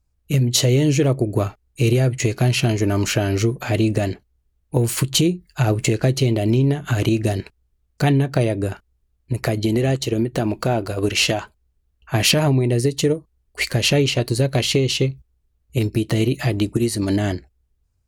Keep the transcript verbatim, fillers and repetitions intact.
Emigisha y'enjura kugwa eri aha bicweka nshanju na mushanju ahari igana, obufuki aha bicweka kyenda niina ahari igana, kandi n'akayaga nikagyendera aha kiromita mukaaga buri shaaha. Aha shaaha mwenda z'ekiro kuhika shaaha ishatu z'akasheeshe empiita eri aha digurizi munaana.